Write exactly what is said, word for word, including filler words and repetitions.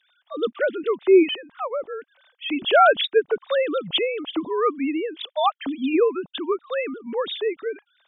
On the present occasion, however, she judged that the claim of James to her obedience ought to yield to a claim more sacred,